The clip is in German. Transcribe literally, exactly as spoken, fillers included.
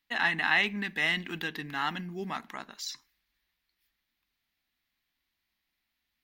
eine eigene Band unter dem Namen Womack Brothers.